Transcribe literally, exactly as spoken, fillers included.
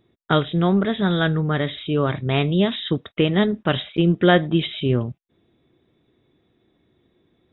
Els nombres en la numeració armènia s'obtenen per simple addició.